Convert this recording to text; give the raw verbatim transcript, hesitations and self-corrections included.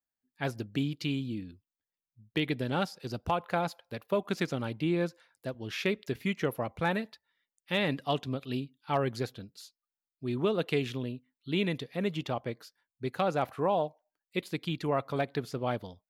as the B T U. Bigger Than Us is a podcast that focuses on ideas that will shape the future of our planet and ultimately our existence. We will occasionally lean into energy topics because, after all, it's the key to our collective survival.